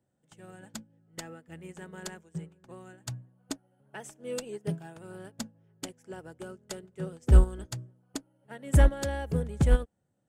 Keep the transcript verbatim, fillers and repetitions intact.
Chola, Dawakaneza malavu zenikola. Pass me with the Carola. Next love a girl turn to a stoner. Kaniza malavu ni chongo.